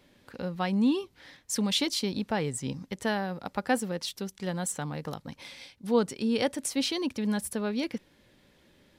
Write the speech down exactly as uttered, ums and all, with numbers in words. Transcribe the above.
к войне, сумасшедшие и поэзии. Это показывает, что для нас самое главное. Вот. И этот священник девятнадцатого века